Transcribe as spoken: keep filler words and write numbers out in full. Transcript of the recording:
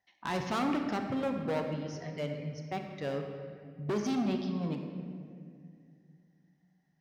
I found a couple of bobbies and an inspector busy making an